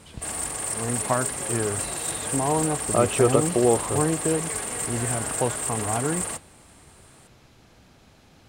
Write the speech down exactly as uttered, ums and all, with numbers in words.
Marine Park is small enough to be found oriented. You have close camaraderie.